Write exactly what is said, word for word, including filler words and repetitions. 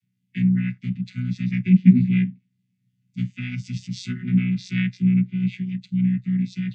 And racked up a ton of sacks. I think he was like the fastest a certain amount of sacks, and then it finished for like twenty or thirty sacks.